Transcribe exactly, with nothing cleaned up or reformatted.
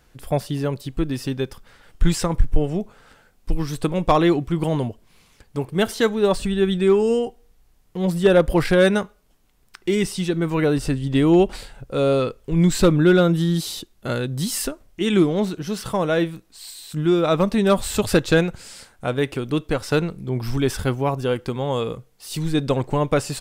de franciser un petit peu, d'essayer d'être plus simple pour vous, pour justement parler au plus grand nombre. Donc merci à vous d'avoir suivi la vidéo, on se dit à la prochaine, et si jamais vous regardez cette vidéo, euh, nous sommes le lundi euh, dix, et le onze, je serai en live le, à vingt et une heures sur cette chaîne, avec euh, d'autres personnes, donc je vous laisserai voir directement, euh, si vous êtes dans le coin, passez sur